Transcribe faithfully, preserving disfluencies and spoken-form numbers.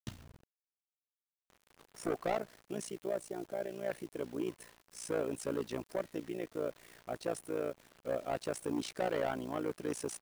focar în situația în care noi ar fi trebuit să înțelegem foarte bine că această, această mișcare a animalelor trebuie să